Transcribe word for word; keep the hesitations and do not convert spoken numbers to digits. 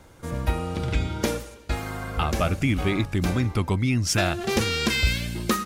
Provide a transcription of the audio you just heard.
A partir de este momento comienza